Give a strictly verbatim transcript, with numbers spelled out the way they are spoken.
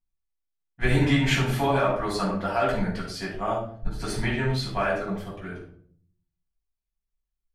Wer hingegen schon vorher bloß an Unterhaltung interessiert war, nutzt das Medium zu weiteren Verblödungen.